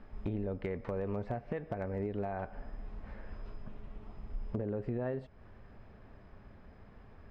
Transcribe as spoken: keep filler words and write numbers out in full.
Y lo que podemos hacer para medir la velocidad es